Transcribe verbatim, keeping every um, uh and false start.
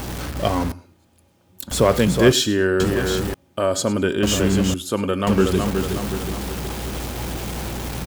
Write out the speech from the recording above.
Um, so I think so this year, uh, some of the issues, some of the numbers, the numbers, the numbers, the numbers.